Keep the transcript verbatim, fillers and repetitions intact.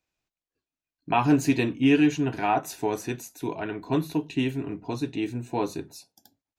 Machen Sie den irischen Ratsvorsitz zu einem konstruktiven und positiven Vorsitz.